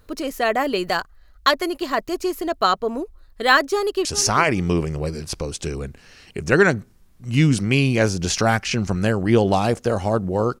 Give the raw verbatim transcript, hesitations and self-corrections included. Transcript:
చేశాడా లేదా, అతనికి హత్య చేసిన పాపము రాజ్యానికి society moving the way that it's supposed to, and if they're going to use me as a distraction from their real life, their hard work,